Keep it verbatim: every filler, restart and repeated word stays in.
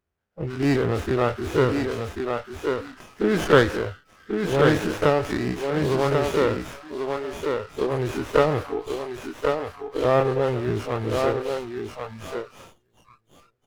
Leader must be like this earth. Leader must be like this earth. Who's greater? Who's the one who's down to eat? One is the one who serves. The one who serves. The one who sits down for. The one who sits down for. God among you is one who serves. God among you is one who serves.